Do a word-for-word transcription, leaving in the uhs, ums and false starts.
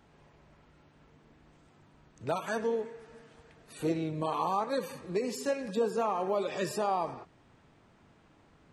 لاحظوا في المعارف ليس الجزاء والحساب،